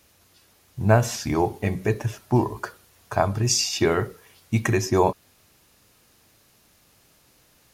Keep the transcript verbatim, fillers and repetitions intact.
Nació en Petersburg, Cambridgeshire y creció